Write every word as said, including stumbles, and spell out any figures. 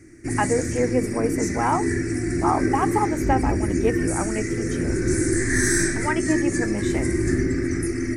Others hear his voice as well. Well, that's all the stuff I want to give you. I want to teach you. I want to give you permission